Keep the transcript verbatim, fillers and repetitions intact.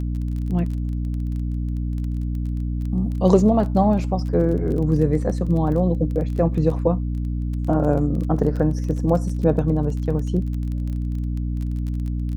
Ouais. Mmh. Heureusement maintenant, je pense que vous avez ça sûrement à Londres, on peut acheter en plusieurs fois, hem, un téléphone. Parce que c'est moi, c'est ce qui m'a permis d'investir aussi.